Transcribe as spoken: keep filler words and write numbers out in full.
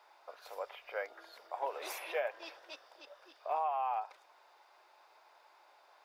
Not so much drinks. Holy shit. Ah.